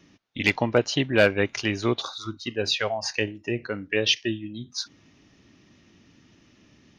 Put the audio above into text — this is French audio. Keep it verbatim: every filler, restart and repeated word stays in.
Il est compatible avec les autres outils d'assurance qualité comme PHP Unit.